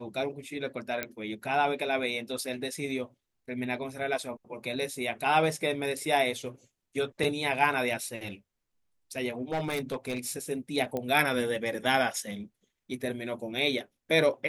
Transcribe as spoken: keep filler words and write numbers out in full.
buscar un cuchillo y le cortar el cuello cada vez que la veía. Entonces él decidió terminar con esa relación porque él decía, cada vez que él me decía eso, yo tenía ganas de hacerlo. O sea, llegó un momento que él se sentía con ganas de de verdad hacerlo y terminó con ella. Pero